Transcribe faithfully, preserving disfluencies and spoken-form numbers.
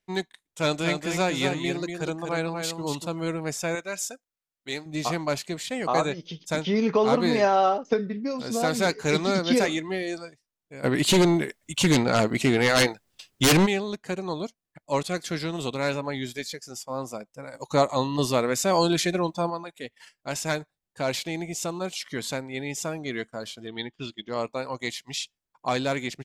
günlük tanıdığın kıza yirmi yıllık karından ayrılmış gibi unutamıyorum vesaire dersen benim diyeceğim başka bir şey yok. Abi Hadi iki, sen iki yıllık olur mu abi ya? Sen bilmiyor musun sen abi? mesela İki, karını iki mesela yıl. yirmi yıl abi iki gün iki gün abi iki gün yani aynı. yirmi yıllık karın olur. Ortak çocuğunuz olur. Her zaman yüzleşeceksiniz falan zaten. O kadar anınız var vesaire. Öyle şeyler unutamam ki. Yani sen karşına yeni insanlar çıkıyor. Sen yeni insan geliyor karşına diyelim. Yeni kız gidiyor. Aradan o geçmiş. Aylar geçmiş.